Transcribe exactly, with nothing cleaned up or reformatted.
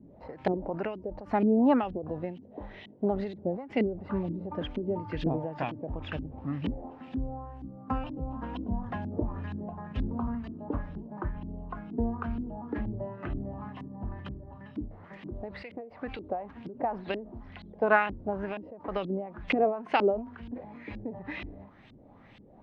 tam po drodze czasami nie ma wody, więc no wzięliśmy więcej, żebyśmy mogli się też podzielić, jeżeli no, zacznie taka potrzeba. Mhm. No i przyjechaliśmy tutaj, do Kazby, która nazywa się podobnie jak Karawan Salon.